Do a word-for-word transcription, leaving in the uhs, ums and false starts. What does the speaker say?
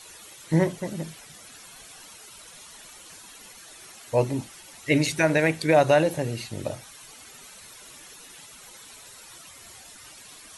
Oğlum enişten demek ki bir adalet arayışında.